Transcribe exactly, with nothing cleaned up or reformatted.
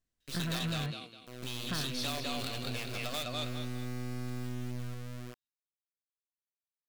คิงดอมมีคิงดอมอะไรพวกนี้ครับแล้วก็